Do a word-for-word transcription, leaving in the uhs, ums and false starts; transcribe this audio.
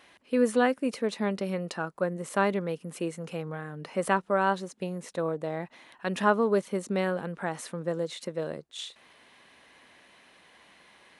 He was likely to return to Hintock when the cider-making season came round, his apparatus being stored there, and travel with his mill and press from village to village.